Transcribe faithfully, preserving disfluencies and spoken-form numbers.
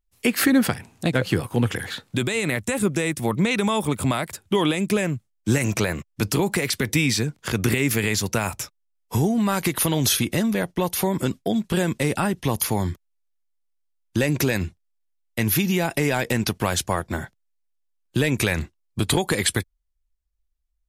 Ik vind hem fijn. Dank Dankjewel, Conor Clerks. De B N R Tech Update wordt mede mogelijk gemaakt door Lenklen. Lenklen. Betrokken expertise, gedreven resultaat. Hoe maak ik van ons VMware-platform een on-prem A I-platform? Lenklen. NVIDIA A I Enterprise Partner. Lenklen. Betrokken expertise.